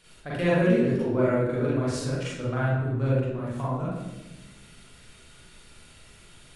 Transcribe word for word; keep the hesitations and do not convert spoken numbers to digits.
I care very little where I go in my search for the man who murdered my father.